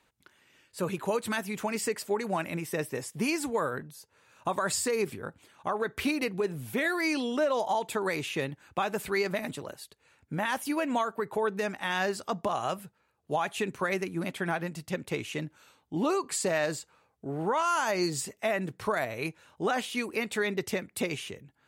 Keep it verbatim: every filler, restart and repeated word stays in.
So he quotes Matthew twenty-six forty-one, and he says this, these words of our Savior are repeated with very little alteration by the three evangelists. Matthew and Mark record them as above, watch and pray that you enter not into temptation. Luke says, rise and pray, lest you enter into temptation.